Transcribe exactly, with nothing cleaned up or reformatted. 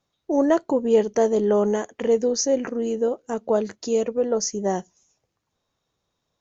Una cubierta de lona reduce el ruido a cualquier velocidad.